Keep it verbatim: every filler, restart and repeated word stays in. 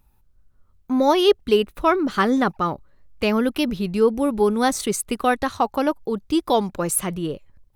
মই এই প্লেটফৰ্ম ভাল নাপাওঁ। তেওঁলোকে ভিডিঅ'বোৰ বনোৱা সৃষ্টিকৰ্তাসকলক অতি কম পইচা দিয়ে।